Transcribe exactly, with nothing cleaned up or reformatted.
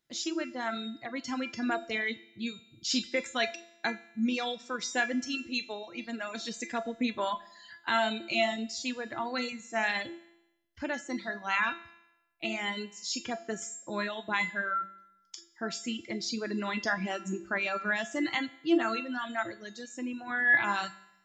she would, um, every time we'd come up there, you, she'd fix like a meal for seventeen people, even though it was just a couple people. Um, and she would always uh, put us in her lap, and she kept this oil by her her seat, and she would anoint our heads and pray over us. And, and you know, even though I'm not religious anymore, uh,